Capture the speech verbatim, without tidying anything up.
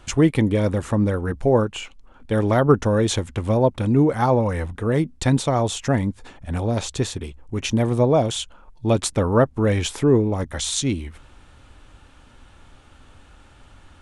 As we can gather from their reports, their laboratories have developed a new alloy of great tensile strength and elasticity, which nevertheless lets the rep rays through like a sieve.